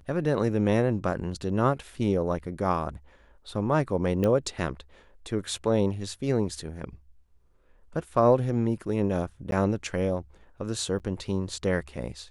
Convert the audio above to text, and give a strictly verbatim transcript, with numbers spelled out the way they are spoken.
Evidently the man in buttons did not feel like a god, so Michael made no attempt to explain his feelings to him, but followed him meekly enough down the trail of the serpentine staircase.